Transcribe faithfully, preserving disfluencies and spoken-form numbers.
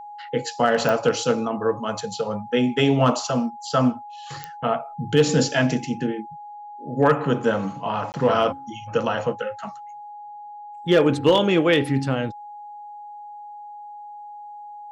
expires after a certain number of months and so on. They they want some some uh, business entity to work with them uh, throughout the, the life of their company. Yeah, what's blown me away a few times